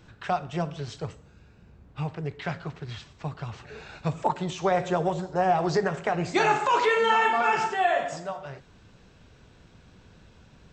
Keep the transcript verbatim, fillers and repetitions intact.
crap jobs and stuff, hoping they crack up and just fuck off. I fucking swear to you, I wasn't there. I was in Afghanistan. You're a fucking lying bastard! I'm not, mate.